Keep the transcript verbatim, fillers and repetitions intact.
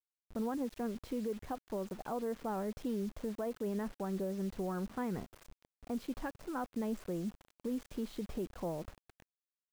When one has drunk two good cupfuls of elderflower tea, 'tis likely enough one goes into warm climates. And she tucked him up nicely, lest he should take cold.